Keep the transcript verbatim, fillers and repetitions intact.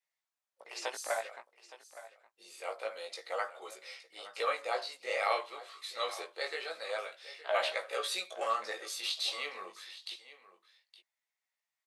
Uma questão de prática, uma questão de prática. Exatamente, aquela coisa. E tem uma idade ideal, viu? Porque senão você perde a janela. Eu acho que até os cinco anos é esse estímulo que